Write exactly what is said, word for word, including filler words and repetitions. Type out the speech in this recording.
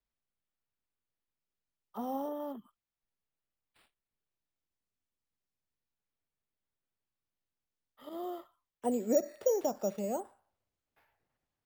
아, 아니, 웹툰 작가세요?